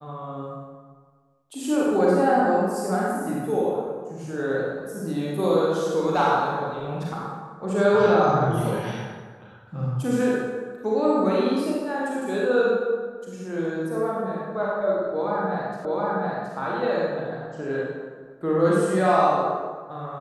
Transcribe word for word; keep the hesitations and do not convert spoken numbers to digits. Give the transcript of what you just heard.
嗯，就是我现在我喜欢自己做，就是自己做手打那种柠檬茶，我觉得味道还啊，不错。厉害。嗯，就是不过唯一现在就觉得就是在外面外国外买茶叶可能还是，比如说需要。嗯。